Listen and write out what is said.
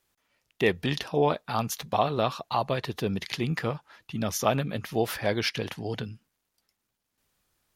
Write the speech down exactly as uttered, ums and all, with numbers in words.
Der Bildhauer Ernst Barlach arbeitete mit Klinker, die nach seinem Entwurf hergestellt wurden.